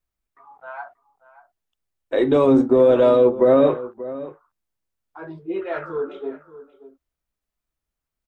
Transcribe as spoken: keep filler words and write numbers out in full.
They know what's going on, bro. I just did that to a nigga.